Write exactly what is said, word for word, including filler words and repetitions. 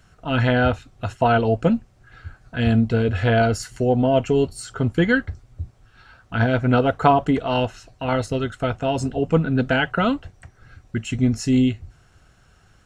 I have a file open, and it has four modules configured. I have another copy of RSLogix five thousand open in the background, which you can see